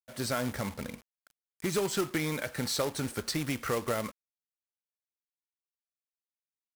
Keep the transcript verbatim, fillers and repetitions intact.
design company. He's also been a consultant for T V program